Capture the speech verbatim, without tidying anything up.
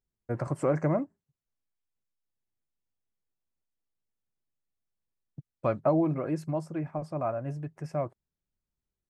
تاخد سؤال كمان؟ طيب، أول رئيس مصري حصل على نسبة تسعة